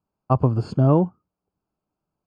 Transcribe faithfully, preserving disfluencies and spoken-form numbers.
top of the snow.